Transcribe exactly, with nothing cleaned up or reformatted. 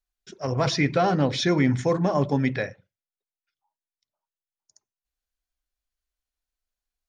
El va citar en el seu informe al comitè.